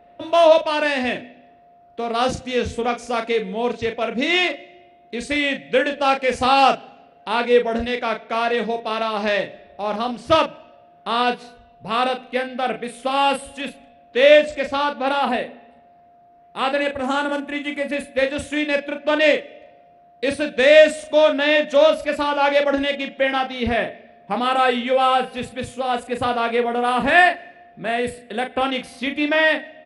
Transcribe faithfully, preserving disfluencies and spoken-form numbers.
लंबा हो पा रहे हैं, तो राष्ट्रीय सुरक्षा के मोर्चे पर भी इसी दृढ़ता के साथ आगे बढ़ने का कार्य हो पा रहा है। और हम सब आज भारत के अंदर विश्वास जिस तेज के साथ भरा है, आदरणीय प्रधानमंत्री जी के जिस तेजस्वी नेतृत्व ने इस देश को नए जोश के साथ आगे बढ़ने की प्रेरणा दी है, हमारा युवा जिस विश्वास के साथ आगे बढ़ रहा है, मैं इस इलेक्ट्रॉनिक सिटी में